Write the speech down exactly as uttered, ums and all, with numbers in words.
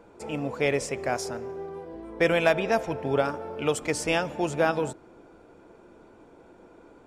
y mujeres se casan, pero en la vida futura los que sean juzgados